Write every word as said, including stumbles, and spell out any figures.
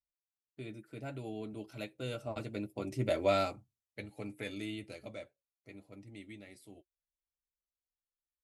คือคือถ้าดูดูคาแรคเตอร์เขาจะเป็นคนที่แบบว่าเป็นคนเฟรนลี่แต่ก็แบบเป็นคนที่มีวินัยสูง